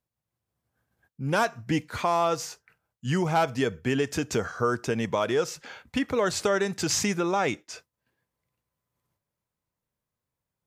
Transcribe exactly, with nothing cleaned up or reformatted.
Not because you have the ability to hurt anybody else. People are starting to see the light.